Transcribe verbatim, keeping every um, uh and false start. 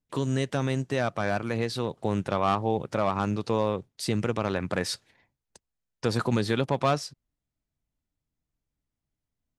con netamente a pagarles eso con trabajo, trabajando todo siempre para la empresa. Entonces convenció a los papás.